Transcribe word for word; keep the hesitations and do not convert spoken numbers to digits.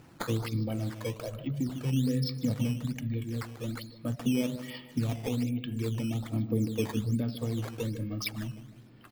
creating balance paper. If you spend less, you are likely to get less spent material. You are aiming to get the maximum point possible. That's why you spend the maximum.